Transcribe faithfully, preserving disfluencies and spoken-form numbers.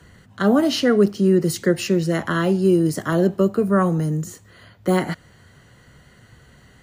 I want to share with you the scriptures that I use out of the book of Romans that